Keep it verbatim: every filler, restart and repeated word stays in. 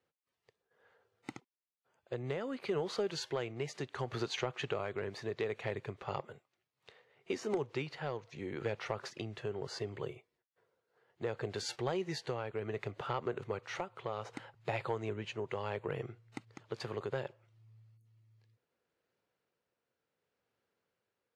And now we can also display nested composite structure diagrams in a dedicated compartment. Here's the more detailed view of our truck's internal assembly. Now I can display this diagram in a compartment of my truck class back on the original diagram. Let's have a look at that.